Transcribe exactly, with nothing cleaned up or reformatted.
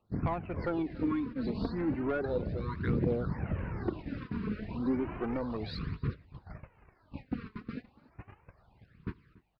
Pontchartrain Point is a huge redhead rock out there. You look for numbers.